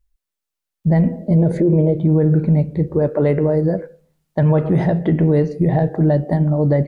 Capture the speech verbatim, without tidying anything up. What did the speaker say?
Then in a few minutes you will be connected to Apple Advisor. Then what you have to do is you have to let them know that